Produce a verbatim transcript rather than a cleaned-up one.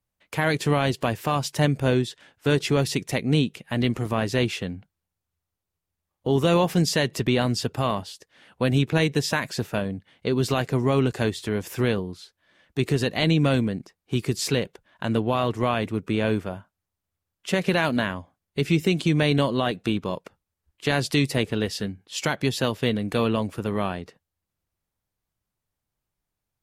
characterized by fast tempos, virtuosic technique and improvisation. Although often said to be unsurpassed, when he played the saxophone it was like a roller coaster of thrills, because at any moment he could slip and the wild ride would be over. Check it out now. If you think you may not like bebop, jazz, do take a listen, strap yourself in and go along for the ride.